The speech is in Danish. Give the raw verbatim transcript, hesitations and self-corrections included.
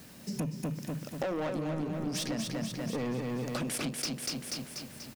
over i en Rusland-konflikt.